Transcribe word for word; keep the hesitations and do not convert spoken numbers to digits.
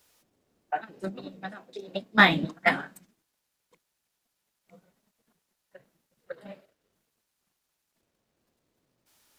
ก็อาจจะมีมาทำคลินิกใหม่นะคะ